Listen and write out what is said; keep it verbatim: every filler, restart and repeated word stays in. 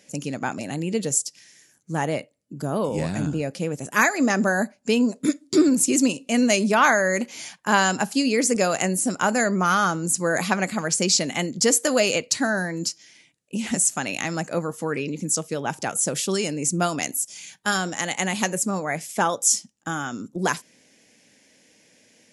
thinking about me and I need to just let it go yeah. and be okay with this. I remember being, excuse me, in the yard um, a few years ago and some other moms were having a conversation and just the way it turned. Yeah, it's funny. I'm like over forty and you can still feel left out socially in these moments. Um, and, and I had this moment where I felt um, left